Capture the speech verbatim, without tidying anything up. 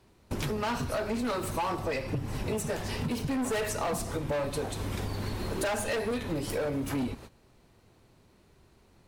gemacht, nicht nur in Frauenprojekten. Ich bin selbst ausgebeutet. Das erhöht mich irgendwie.